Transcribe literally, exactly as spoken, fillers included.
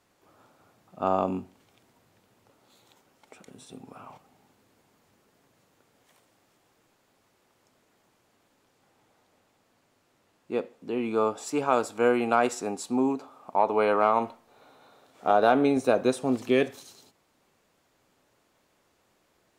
Um, try to zoom out. Yep, there you go. See how it's very nice and smooth all the way around? Uh, that means that this one's good.